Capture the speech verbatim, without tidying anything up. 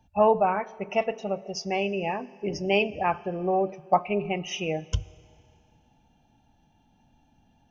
Hobart, the capital of Tasmania, is named after Lord Buckinghamshire.